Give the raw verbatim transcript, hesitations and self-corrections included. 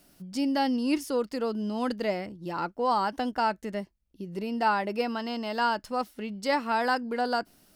ಫ್ರಿಜ್ಜಿಂದ ನೀರ್ ಸೋರ್ತಿರೋದ್ ನೋಡ್ದ್ರೆ ಯಾಕೋ ಆತಂಕ ಆಗ್ತಿದೆ. ಇದ್ರಿಂದ ಅಡ್ಗೆಮನೆ ನೆಲ ಅಥ್ವಾ ಫ್ರಿಜ್ಜೇ ಹಾಳಾಗ್ಬಿಡಲ್ಲ.